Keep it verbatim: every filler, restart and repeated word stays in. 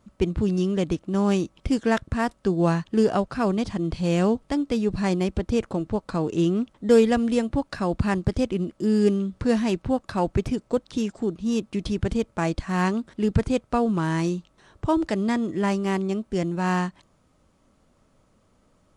เป็นผู้หญิงและเด็กน้อยถูกลักพาตัวหรือเอาเข้าในทันแถวตั้งแต่อยู่ภายในประเทศของพวกเขาเองโดยลำเลียงพวกเขาผ่านประเทศอื่นๆเพื่อให้พวกเขาไปถูกกดขี่ขูดรีดอยู่ที่ประเทศปลายทางหรือประเทศเป้าหมายพร้อมกันนั้นรายงานยังเตือนว่า